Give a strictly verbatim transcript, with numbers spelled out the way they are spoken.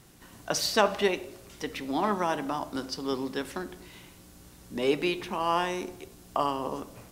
a subject that you want to write about and that's a little different, maybe try uh,